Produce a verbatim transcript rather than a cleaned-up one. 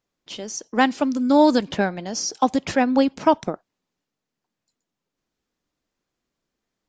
Coaches ran from the northern terminus of the tramway proper.